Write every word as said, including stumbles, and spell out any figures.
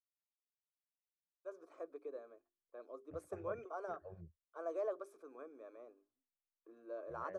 ناس بتحب كده يا مان، فاهم قصدي؟ بس بس حاجات المهم كتير انا قوي. انا جاي لك بس في المهم يا مان. ال- العدد